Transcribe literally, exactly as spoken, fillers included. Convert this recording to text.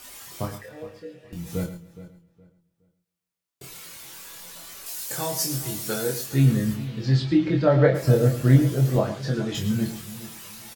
Fuck. P-Bird. Carlton P-Bird. Beaman is a speaker director of Breathe of Life Television.